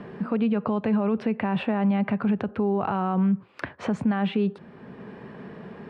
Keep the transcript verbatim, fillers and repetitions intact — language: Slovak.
chodiť okolo tej horúcej kaše a nejak akože to tu um, sa snažiť